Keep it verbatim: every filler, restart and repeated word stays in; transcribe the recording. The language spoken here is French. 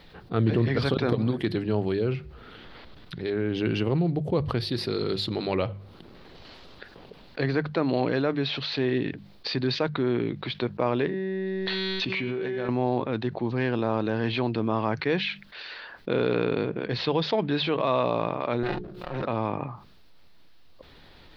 un million de personnes comme nous qui étaient venus en voyage. Et j'ai, j'ai vraiment beaucoup apprécié ce, ce moment-là. Exactement. Et là, bien sûr, c'est, c'est de ça que, que je te parlais. Si tu veux également euh, découvrir la, la région de Marrakech, euh, elle se ressemble bien sûr à, à, à,